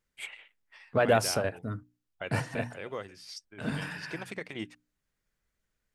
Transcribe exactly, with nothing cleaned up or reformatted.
Vai Vai dar dar, certo. amor. Vai dar certo. Aí eu gosto desses, desses filmes. Que não fica aquele.